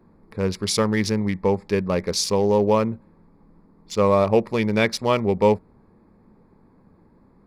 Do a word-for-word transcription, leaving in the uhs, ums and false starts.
because for some reason we both did like a solo one. So uh, hopefully in the next one we'll both